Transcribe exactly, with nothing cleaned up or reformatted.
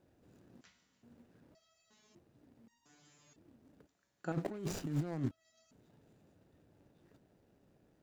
Какой сезон?